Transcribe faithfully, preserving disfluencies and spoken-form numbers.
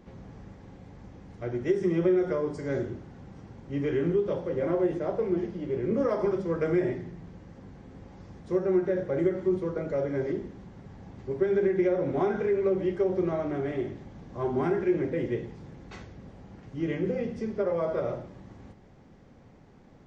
అది దేశం ఏమైనా కావచ్చు, కానీ ఇవి రెండు తప్ప ఎనభై శాతం మందికి ఇవి రెండు రాకుండా చూడడమే. చూడడం అంటే అది పనిగట్టుకుని చూడడం కాదు, కానీ భూపేందర్ రెడ్డి గారు మానిటరింగ్లో వీక్ అవుతున్నామన్నామే, ఆ మానిటరింగ్ అంటే ఇదే. ఈ రెండు ఇచ్చిన తర్వాత